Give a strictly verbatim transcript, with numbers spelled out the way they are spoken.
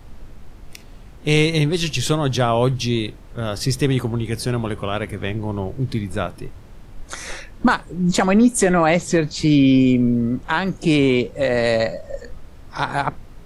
E, e invece ci sono già oggi uh, sistemi di comunicazione molecolare che vengono utilizzati? Ma diciamo iniziano a esserci anche eh, a, a